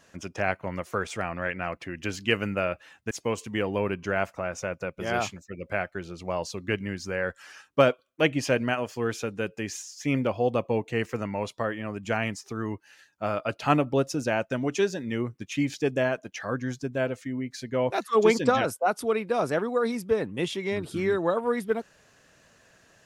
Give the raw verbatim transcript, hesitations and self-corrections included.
to tackle in the first round right now too, just given the it's supposed to be a loaded draft class at that position yeah. for the Packers as well. So good news there. But like you said, Matt LaFleur said that they seem to hold up okay for the most part. You know, the Giants threw uh, a ton of blitzes at them, which isn't new. The Chiefs did that. The Chargers did that a few weeks ago. That's what Wink does. Gen- That's what he does everywhere he's been. Michigan, mm-hmm. here, wherever he's been.